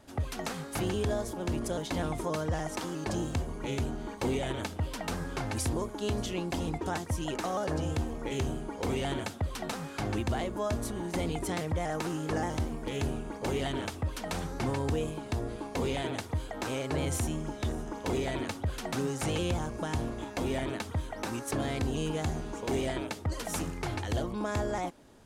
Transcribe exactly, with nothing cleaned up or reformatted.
Feel us when we touch down for last kiddy. Hey, oh yeah now. We smoking, drinking, party all day. Hey, oh yeah now. We buy bottles anytime that we like. Hey, oh yeah now. No way, oh yeah now. N S C, oh yeah now. Rosé Akpa, oh yeah now. With my niggas, oh yeah now. See, I love my life.